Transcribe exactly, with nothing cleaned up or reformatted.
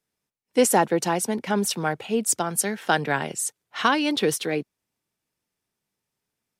This advertisement comes from our paid sponsor, Fundrise. High interest rate.